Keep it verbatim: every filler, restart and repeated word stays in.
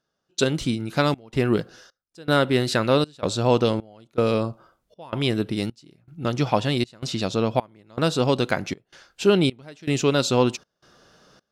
整体你看到摩天轮在那边，想到小时候的某一个画面的连结，那就好像也想起小时候的画面，然后那时候的感觉，所以你不太确定说那时候的